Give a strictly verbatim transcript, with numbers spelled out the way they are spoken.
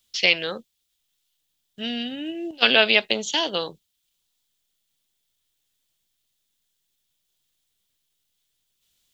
sé, ¿no? Mm, no lo había pensado.